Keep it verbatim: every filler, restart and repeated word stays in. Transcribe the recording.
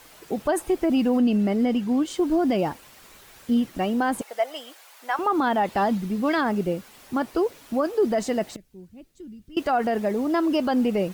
ಉಪಸ್ಥಿತರಿರೋ ನಿಮ್ಮೆಲ್ಲರಿಗೂ ಶುಭೋದಯ. ಈ ತ್ರೈಮಾಸಿಕದಲ್ಲಿ ನಮ್ಮ ಮಾರಾಟ ದ್ವಿಗುಣ ಆಗಿದೆ ಮತ್ತು ಒಂದು ದಶಲಕ್ಷಕ್ಕೂ ಹೆಚ್ಚು ರಿಪೀಟ್ ಆರ್ಡರ್ಗಳು ನಮಗೆ ಬಂದಿವೆ.